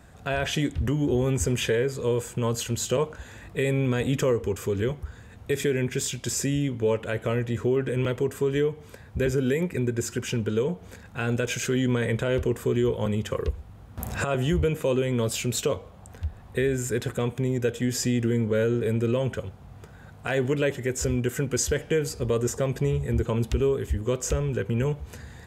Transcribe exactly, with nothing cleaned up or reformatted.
I actually do own some shares of Nordstrom stock in my eToro portfolio. If you're interested to see what I currently hold in my portfolio, there's a link in the description below, and that should show you my entire portfolio on eToro. Have you been following Nordstrom stock? Is it a company that you see doing well in the long term? I would like to get some different perspectives about this company in the comments below. If you've got some, let me know.